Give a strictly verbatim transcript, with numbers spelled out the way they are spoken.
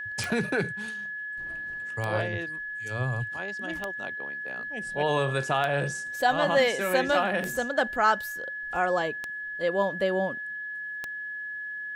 Try. Why, yeah. Why is my health not going down? All of the tires. Some oh, of the so some of tires. some of the props are like they won't they won't